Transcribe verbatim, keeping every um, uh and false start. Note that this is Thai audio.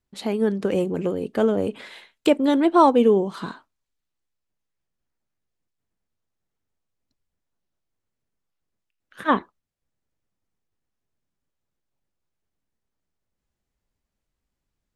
ใช้เงินตัวเองหมดเลยก็เลยเก็บเงินไม่พอไปดูค่ะค่ะ